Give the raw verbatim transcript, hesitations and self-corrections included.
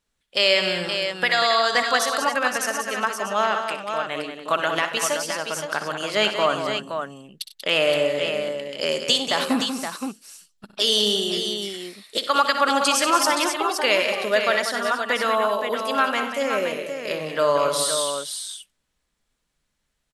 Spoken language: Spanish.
Em, pero después es como que me empecé a sentir más cómoda que con el, con los lápices, o sea, con carbonilla y con eh, eh, tinta. Y, y como que por muchísimos años como que estuve con eso nomás, pero últimamente en los